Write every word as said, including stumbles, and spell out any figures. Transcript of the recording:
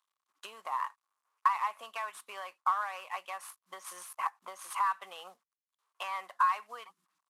do that. I, I think I would just be like, all right, I guess this is this is happening, and I would